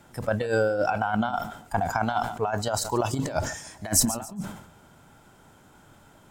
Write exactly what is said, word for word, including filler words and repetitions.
kepada anak-anak, kanak-kanak, pelajar sekolah kita. Dan semalam